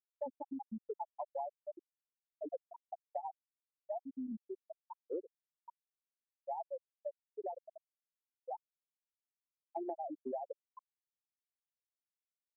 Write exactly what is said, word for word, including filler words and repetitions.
ang mga empleyado.